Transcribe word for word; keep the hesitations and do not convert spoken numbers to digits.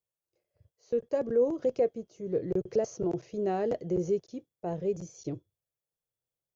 Ce tableau récapitule le classement final des équipes par édition.